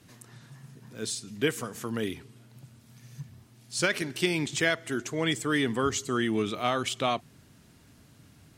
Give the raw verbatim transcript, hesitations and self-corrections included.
That's different for me. Second Kings chapter twenty-three and verse three was our stop.